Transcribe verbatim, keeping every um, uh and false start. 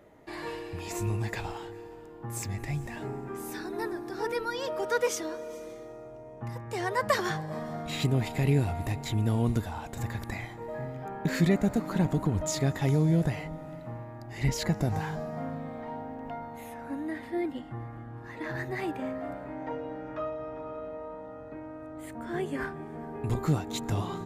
水の中は冷たいんだ。そんなのどうでもいいことでしょ。だってあなたは日の光を浴びた君の温度が暖かくて、触れたとこから僕も血が通うようで嬉しかったんだ。そんな風に笑わないで。すごいよ。僕はきっと